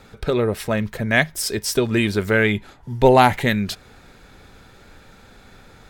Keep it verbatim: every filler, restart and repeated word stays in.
Pillar of Flame connects, it still leaves a very blackened